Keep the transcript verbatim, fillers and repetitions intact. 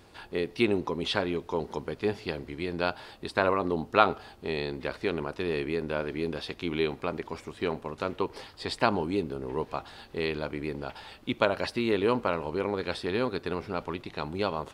Eh, tiene un comisario con competencia en vivienda, está elaborando un plan eh, de acción en materia de vivienda, de vivienda asequible, un plan de construcción, por lo tanto, se está moviendo en Europa eh, la vivienda. Y para Castilla y León, para el Gobierno de Castilla y León, que tenemos una política muy avanzada,